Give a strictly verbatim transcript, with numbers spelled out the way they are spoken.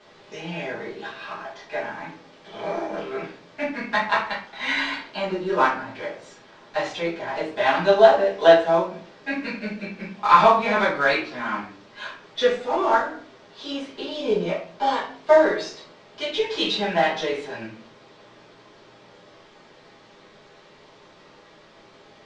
very hot guy. And did you like my dress? A street guy is bound to love it. Let's hope. I hope you have a great time. Jafar, he's eating it, but first, did you teach him that, Jason?